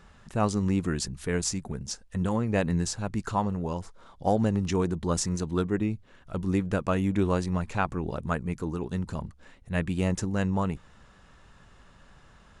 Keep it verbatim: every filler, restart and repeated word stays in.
thousand livres in fair sequins, and knowing that in this happy commonwealth all men enjoy the blessings of liberty, I believed that by utilizing my capital I might make a little income, and I began to lend money.